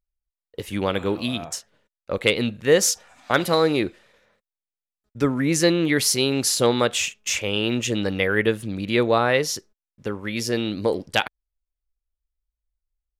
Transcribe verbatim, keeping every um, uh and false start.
if you want to go oh, eat. Wow. Okay, and this, I'm telling you, the reason you're seeing so much change in the narrative media-wise, the reason